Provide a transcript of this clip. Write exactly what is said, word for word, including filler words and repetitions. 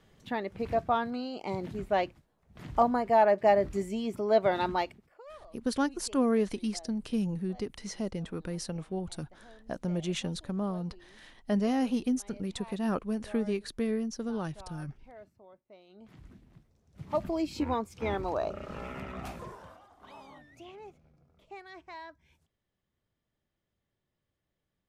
trying to pick up on me, and he's like, oh my god, I've got a diseased liver, and I'm like, cool. It was like the story of the Eastern king who dipped his head into a basin of water at the magician's command, and ere he instantly took it out, went through the experience of a lifetime. Hopefully she won't scare him away. Oh, damn it. Can I have...